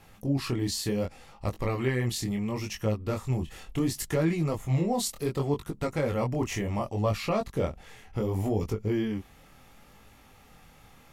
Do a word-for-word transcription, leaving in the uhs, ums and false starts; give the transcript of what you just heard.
кушались, отправляемся немножечко отдохнуть. То есть Калинов мост — это вот такая рабочая лошадка, вот.